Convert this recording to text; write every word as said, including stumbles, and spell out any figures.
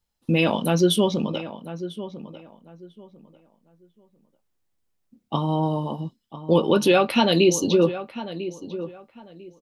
没有，那是说什么的？没有，那是说什么的？没有，那是说什么的？没有，那是说什么的？哦，我我主要看的历史就